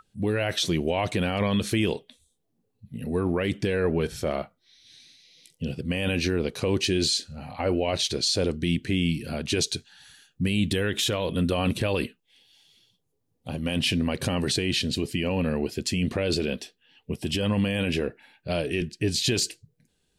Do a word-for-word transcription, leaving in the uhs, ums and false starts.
we're actually walking out on the field. You know, we're right there with, uh, you know, the manager, the coaches. Uh, I watched a set of B P, uh, just me, Derek Shelton, and Don Kelly. I mentioned my conversations with the owner, with the team president, with the general manager. Uh, it, it's just